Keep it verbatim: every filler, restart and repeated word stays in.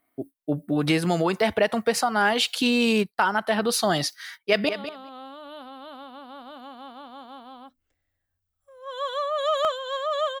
o, o, o Jason Momoa interpreta um personagem que tá na Terra dos Sonhos. E é bem... É bem, é bem...